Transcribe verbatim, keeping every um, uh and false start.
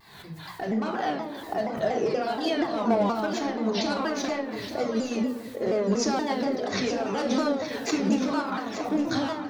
المرأة الإيرانية لها مواقفها المشرفة اللي ساندت أخيها الرجل في الدفاع عن حقوقها